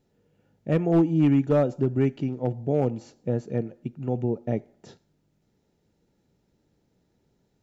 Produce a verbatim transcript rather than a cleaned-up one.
M O E regards the breaking of bonds as an ignoble act.